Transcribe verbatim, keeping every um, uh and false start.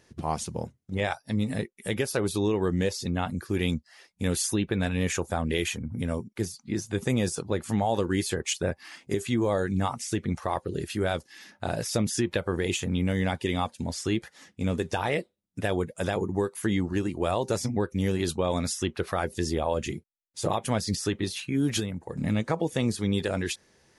possible. Yeah. I mean, I, I guess I was a little remiss in not including, you know, sleep in that initial foundation, you know, because is the thing is like from all the research that if you are not sleeping properly, if you have uh, some sleep deprivation, you know, you're not getting optimal sleep, you know, the diet that would, that would work for you really well doesn't work nearly as well in a sleep deprived physiology. So optimizing sleep is hugely important. And a couple things we need to understand.